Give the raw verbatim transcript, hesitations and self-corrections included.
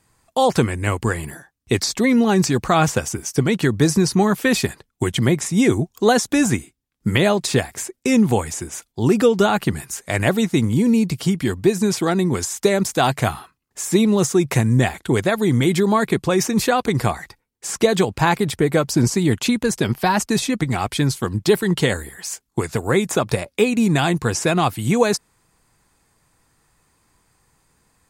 Ultimate no-brainer. It streamlines your processes to make your business more efficient, which makes you less busy. Mail checks, invoices, legal documents, and everything you need to keep your business running with Stamps dot com. Seamlessly connect with every major marketplace and shopping cart. Schedule package pickups and see your cheapest and fastest shipping options from different carriers, with rates up to eighty-nine percent off U S